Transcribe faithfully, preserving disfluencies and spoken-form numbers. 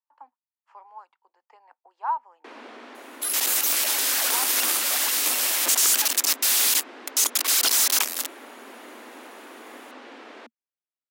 формують у дитини уявлення.